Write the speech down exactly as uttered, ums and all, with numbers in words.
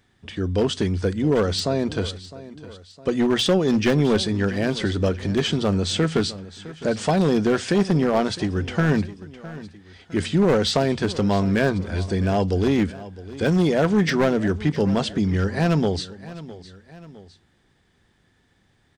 to your boastings that you are a scientist, but you were so ingenuous in your answers about conditions on the surface that finally their faith in your honesty returned. If you are a scientist among men, as they now believe, then the average run of your people must be mere animals.